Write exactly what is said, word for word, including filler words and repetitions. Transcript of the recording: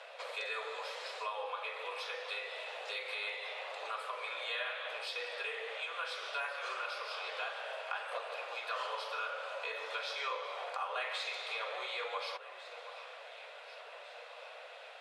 Quedeu-vos, sisplau, amb aquest concepte de que una família, un centre i una ciutat i una societat han contribuït a la vostra educació, a l'èxit que avui heu assolit.